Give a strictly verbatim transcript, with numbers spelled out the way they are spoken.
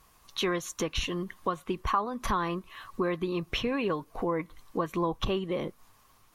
jurisdiction was the Palatine, where the imperial court was located.